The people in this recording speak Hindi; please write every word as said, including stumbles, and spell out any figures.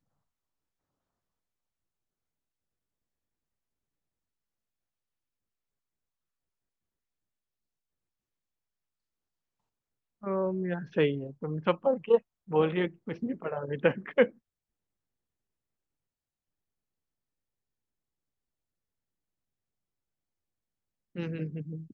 um, यार सही है, तुम सब पढ़ के बोल रही हो कि कुछ नहीं पढ़ा अभी तक। हम्म हम्म, हम्म, हम्म।